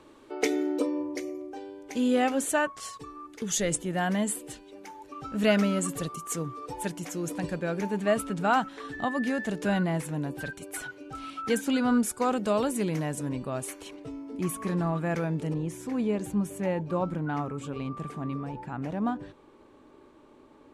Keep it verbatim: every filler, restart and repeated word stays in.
I evo sad, u šest jedanaest, vreme je za crticu. Crticu Ustanka Beograda dvesta dva, ovog jutra to je nezvana crtica. Jesu li vam skoro dolazili nezvani gosti? Iskreno verujem da nisu, jer smo se dobro naoružali interfonima i kamerama.